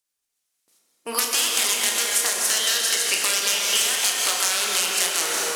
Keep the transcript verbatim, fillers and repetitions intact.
গোটেই এলেকাটোত চাঞ্চল্যৰ সৃষ্টি কৰিলে এয়া এক প্ৰকাৰৰ মিৰ্জাটন।